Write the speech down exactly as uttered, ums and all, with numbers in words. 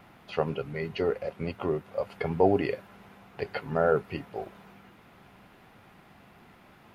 from the major ethnic group of Cambodia, the Khmer people.